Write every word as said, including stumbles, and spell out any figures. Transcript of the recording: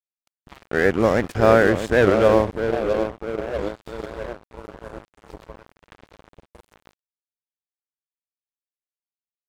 Red line tires, seven off.